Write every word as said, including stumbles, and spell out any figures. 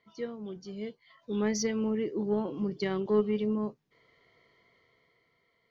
byo mu gihe umaze muri uwo muryango birimo